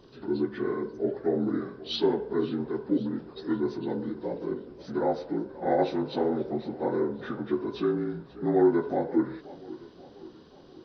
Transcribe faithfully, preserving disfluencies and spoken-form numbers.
unsprezece octombrie să prezinte public studiul de fezabilitate, draftul, astfel să avem o consultare și cu cetățenii, numărul de paturi